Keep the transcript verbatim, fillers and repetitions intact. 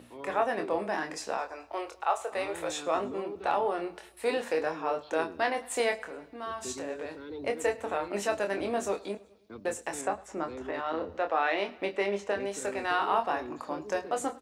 gerade eine Bombe eingeschlagen. Und außerdem verschwanden dauernd Füllfederhalter, meine Zirkel, Maßstäbe et cetera. Und ich hatte dann immer so das Ersatzmaterial dabei, mit dem ich dann nicht so genau arbeiten konnte, was